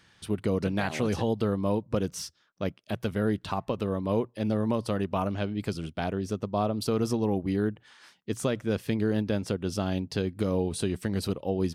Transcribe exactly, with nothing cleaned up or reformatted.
would go to naturally hold the remote, but it's like at the very top of the remote, and the remote's already bottom heavy because there's batteries at the bottom. So it is a little weird. It's like the finger indents are designed to go so your fingers would always